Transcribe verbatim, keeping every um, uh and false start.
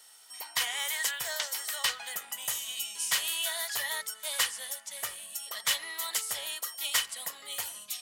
that his love is holding me. See, I tried to hesitate. I didn't want to say what he told me.